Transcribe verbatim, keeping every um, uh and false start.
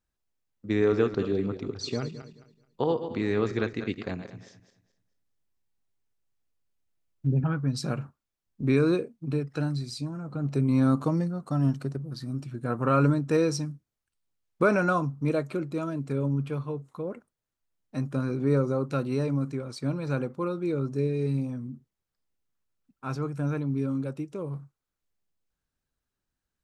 videos de autoayuda y motivación o videos gratificantes. Déjame pensar. Video de, de transición o contenido cómico con el que te puedes identificar. Probablemente ese. Bueno, no, mira que últimamente veo mucho Hopecore, entonces videos de autoayuda y motivación, me sale puros videos de... Hace poquito me salió un video de un gatito